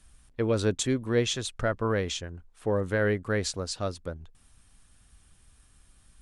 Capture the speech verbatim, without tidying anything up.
It was a too gracious preparation for a very graceless husband.